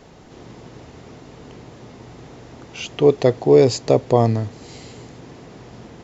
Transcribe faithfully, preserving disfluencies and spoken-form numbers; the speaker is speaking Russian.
что такое стапана